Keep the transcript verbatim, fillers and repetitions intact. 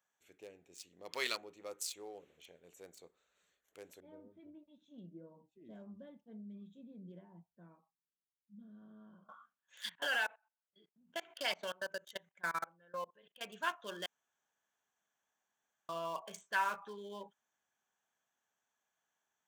Effettivamente sì, ma poi la motivazione, cioè nel senso, penso che... È un femminicidio, Sì, cioè sì. un bel femminicidio in diretta. Ma allora, perché sono andata a cercarmelo? Perché di fatto lei è stato